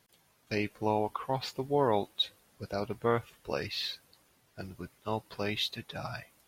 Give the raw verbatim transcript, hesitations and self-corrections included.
They blow across the world without a birthplace and with no place to die.